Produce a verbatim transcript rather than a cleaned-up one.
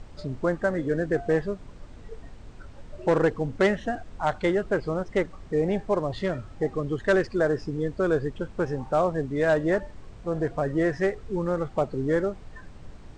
cincuenta millones de pesos por recompensa a aquellas personas que den información que conduzca al esclarecimiento de los hechos presentados el día de ayer, donde fallece uno de los patrulleros